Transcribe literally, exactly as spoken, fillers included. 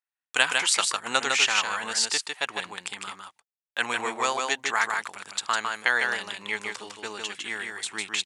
But after, but after supper, another, another shower, shower and a stiff headwind, headwind came up, and we were well bid draggled by the time Fairyland near the little village of Erie was reached.